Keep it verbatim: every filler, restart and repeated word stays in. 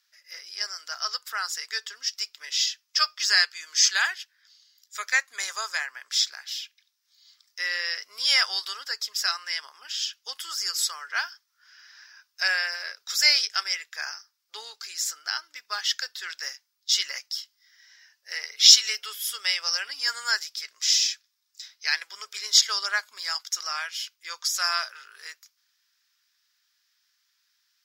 yanında alıp Fransa'ya götürmüş, dikmiş. Çok güzel büyümüşler fakat meyve vermemişler. Ee, niye olduğunu da kimse anlayamamış. otuz yıl sonra e, Kuzey Amerika doğu kıyısından bir başka türde çilek, e, Şili dutsu meyvelerinin yanına dikilmiş. Yani bunu bilinçli olarak mı yaptılar yoksa e,